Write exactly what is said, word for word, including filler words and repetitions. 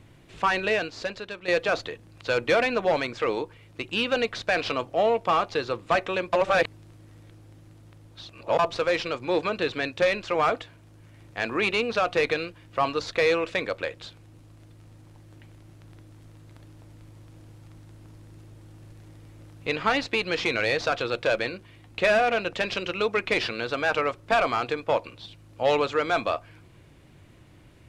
finely and sensitively adjusted. So during the warming through, the even expansion of all parts is of vital importance. Observation of movement is maintained throughout, and readings are taken from the scaled finger plates. In high-speed machinery, such as a turbine, care and attention to lubrication is a matter of paramount importance. Always remember,